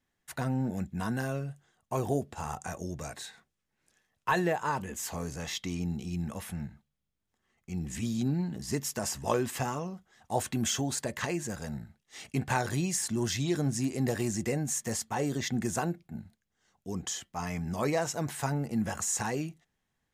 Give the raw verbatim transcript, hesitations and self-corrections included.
Wolfgang und Nannerl Europa erobert. Alle Adelshäuser stehen ihnen offen. In Wien sitzt das Wolferl auf dem Schoß der Kaiserin. In Paris logieren sie in der Residenz des bayerischen Gesandten. Und beim Neujahrsempfang in Versailles